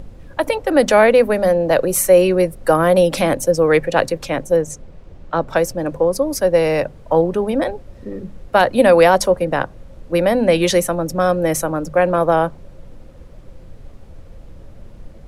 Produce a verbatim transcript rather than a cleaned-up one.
I think the majority of women that we see with gynae cancers or reproductive cancers are postmenopausal, so they're older women. Mm. But, you know, we are talking about women. They're usually someone's mum, they're someone's grandmother.